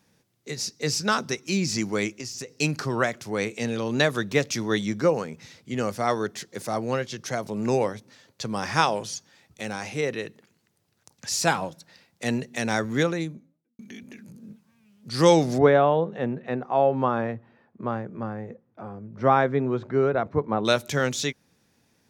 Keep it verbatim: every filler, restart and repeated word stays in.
It's it's not the easy way, it's the incorrect way, and it'll never get you where you're going. You know, if I were if I wanted to travel north to my house and I headed south and and I really drove well and, and all my my my um, driving was good, I put my left turn signal